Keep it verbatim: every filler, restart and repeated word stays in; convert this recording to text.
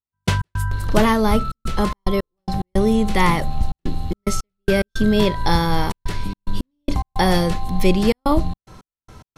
What I liked about it was really that Mister Villa, he made a he made a video